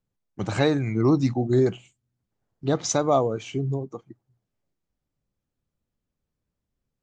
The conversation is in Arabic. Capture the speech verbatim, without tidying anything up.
متخيل ان رودي جوجير جاب سبعة وعشرين نقطة فيه؟